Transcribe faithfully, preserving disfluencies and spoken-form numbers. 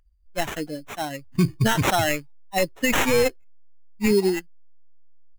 Yes, I did. Sorry. Not sorry. I appreciate beauty.